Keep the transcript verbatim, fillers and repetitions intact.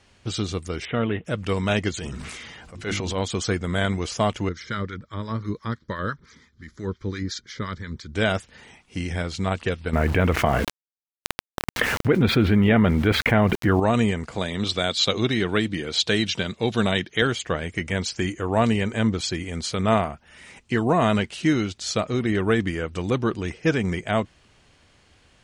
This is of the Charlie Hebdo magazine. Officials also say the man was thought to have shouted Allahu Akbar before police shot him to death. He has not yet been identified. Witnesses in Yemen discount Iranian claims that Saudi Arabia staged an overnight airstrike against the Iranian embassy in Sana'a. Iran accused Saudi Arabia of deliberately hitting the out